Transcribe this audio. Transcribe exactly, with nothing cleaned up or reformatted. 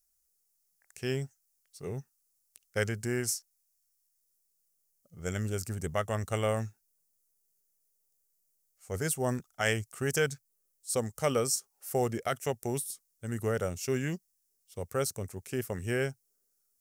Okay, so edit this, then let me just give it a background color. For this one, I created some colors for the actual post. Let me go ahead and show you. So I'll press control K from here.